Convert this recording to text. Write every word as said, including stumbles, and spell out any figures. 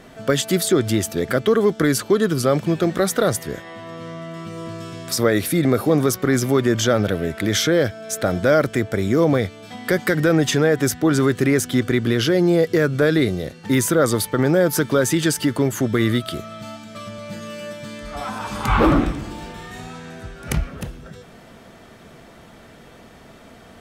почти все действие которого происходит в замкнутом пространстве. В своих фильмах он воспроизводит жанровые клише, стандарты, приемы, как когда начинает использовать резкие приближения и отдаления, и сразу вспоминаются классические кунг-фу боевики.